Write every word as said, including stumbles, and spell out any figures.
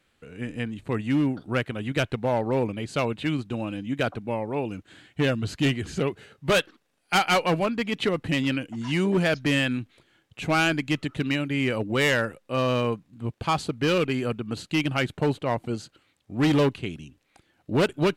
and for you reckon you got the ball rolling. They saw what you was doing, and you got the ball rolling here in Muskegon. So, but I, I wanted to get your opinion. You have been trying to get the community aware of the possibility of the Muskegon Heights Post Office relocating. What what